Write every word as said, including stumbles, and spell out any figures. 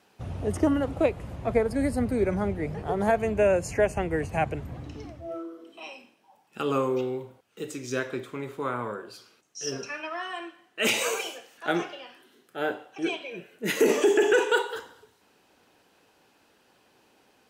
It's coming up quick. Okay, let's go get some food. I'm hungry. I'm having the stress hungers happen. Hello. It's exactly twenty-four hours. So and time to run. I'm, I'm uh, I can't do it.